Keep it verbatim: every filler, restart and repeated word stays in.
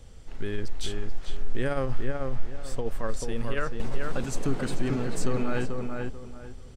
Which we have, we have so far so seen, far here. seen here. I just took a stream, it's so nice, so nice.